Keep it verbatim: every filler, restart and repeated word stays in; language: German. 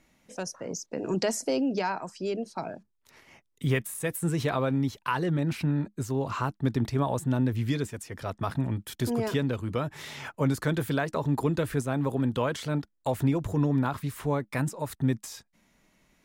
Space bin. Und deswegen ja, auf jeden Fall. Jetzt setzen sich ja aber nicht alle Menschen so hart mit dem Thema auseinander, wie wir das jetzt hier gerade machen und diskutieren ja. darüber. Und es könnte vielleicht auch ein Grund dafür sein, warum in Deutschland auf Neopronomen nach wie vor ganz oft mit